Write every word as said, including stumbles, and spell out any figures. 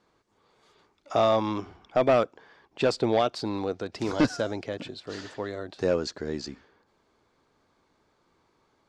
Um, how about Justin Watson with a team high seven catches for eighty-four yards? That was crazy.